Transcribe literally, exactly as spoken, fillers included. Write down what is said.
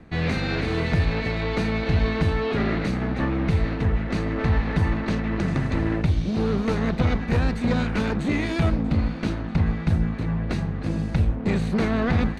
Вот опять я один, и снова